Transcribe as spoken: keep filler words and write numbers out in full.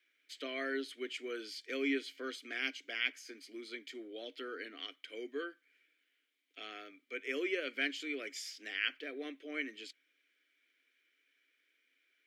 Stars, which was Ilya's first match back since losing to Walter in October. Um, but Ilya eventually like snapped at one point and just